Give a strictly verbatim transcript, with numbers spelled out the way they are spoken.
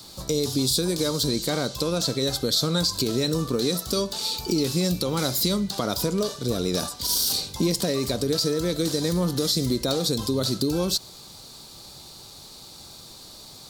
Episodio que vamos a dedicar a todas aquellas personas que idean un proyecto y deciden tomar acción para hacerlo realidad. Y esta dedicatoria se debe a que hoy tenemos dos invitados en Tubas y Tubos.